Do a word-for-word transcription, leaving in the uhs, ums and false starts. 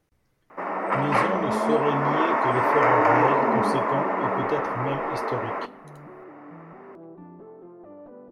Mais on ne saurait nier que l'effort est réel, conséquent et peut-être même historique.